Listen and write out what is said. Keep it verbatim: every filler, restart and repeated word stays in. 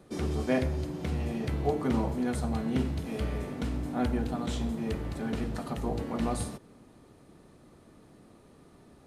ということで、えー、多くの皆様に、えー、花火を楽しんでいただけたかと思います。